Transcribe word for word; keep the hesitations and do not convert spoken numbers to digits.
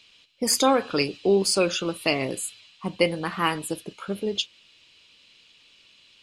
Historically, all social affairs had been in the hands of the privileged